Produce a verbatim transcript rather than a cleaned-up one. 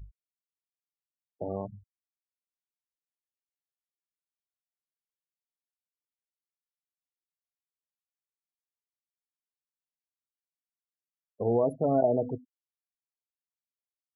آه. هو اصلا انا كنت